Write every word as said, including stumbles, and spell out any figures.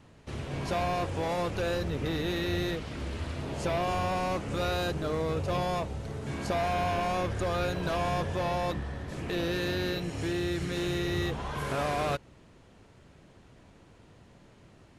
sa fontaine, sa fenotan, sa fenafant, infimi.